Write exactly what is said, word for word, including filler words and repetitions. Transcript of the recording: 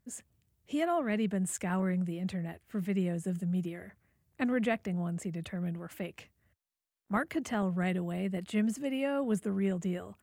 He had already been scouring the internet for videos of the meteor, and rejecting ones he determined were fake. Mark could tell right away that Jim's video was the real deal,